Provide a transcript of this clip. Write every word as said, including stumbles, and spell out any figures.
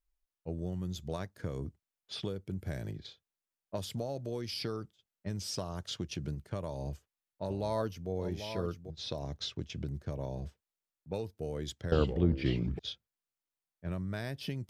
a woman's black coat, slip, and panties, a small boy's shirt and socks which had been cut off, a large boy's a large shirt and socks which had been cut off, both boys' pair of blue jeans, and a matching